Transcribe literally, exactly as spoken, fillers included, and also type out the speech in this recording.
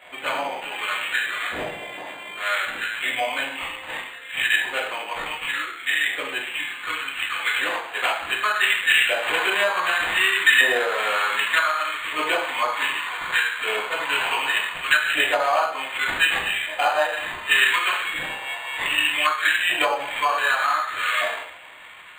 notamment autour de la montée de les m'emmène j'ai découvert dans mon jeu, mais comme d'habitude, comme je dis en voiture, et bah c'est pas terrible. Je tenais à remercier mes, euh, mes camarades flotteurs qui m'ont accueilli pour cette euh, fabuleuse journée. Je remercie mes camarades, donc Céline, Arès et Motorfood, qui m'ont accueilli lors d'une soirée à Reims. Euh,